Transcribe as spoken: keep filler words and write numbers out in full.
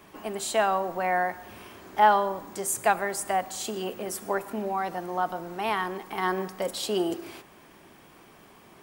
in the show where Elle discovers that she is worth more than the love of a man, and that she